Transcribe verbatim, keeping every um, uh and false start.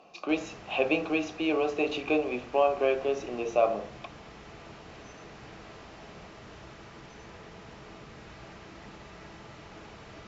Cris having crispy roasted chicken with prawn crackers in the summer.